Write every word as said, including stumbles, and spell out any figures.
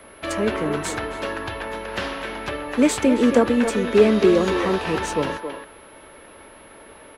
Tokens. Listing E W T B N B on PancakeSwap.